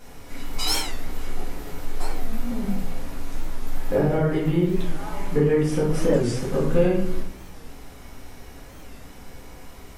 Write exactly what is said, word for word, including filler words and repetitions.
R D B delete success. Okay.